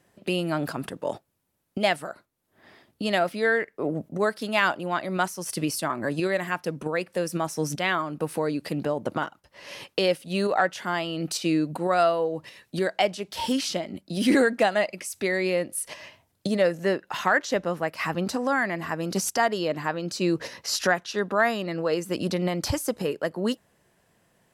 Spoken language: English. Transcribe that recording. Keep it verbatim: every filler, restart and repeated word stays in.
being uncomfortable. Never. You know, if you're working out and you want your muscles to be stronger, you're going to have to break those muscles down before you can build them up. If you are trying to grow your education, you're going to experience, you know, the hardship of like having to learn and having to study and having to stretch your brain in ways that you didn't anticipate. Like we